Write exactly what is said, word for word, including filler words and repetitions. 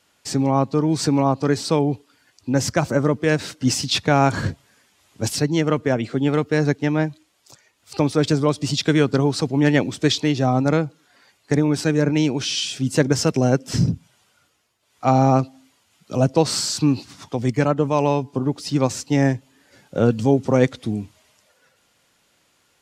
simulátorů. Simulátory jsou dneska v Evropě v PCčkách, ve střední Evropě a východní Evropě, řekněme. V tom, co ještě zbylo z PCčkového trhu, jsou poměrně úspěšný žánr, kterému my jsme věrný už více jak deset let. A letos to vygradovalo produkcí vlastně dvou projektů.